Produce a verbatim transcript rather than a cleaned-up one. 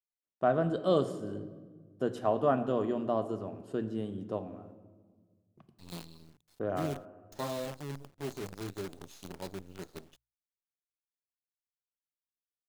百分之二十的桥段都有用到这种瞬间移动了。嗯，对啊。它为什么这个我喜欢这部的东西？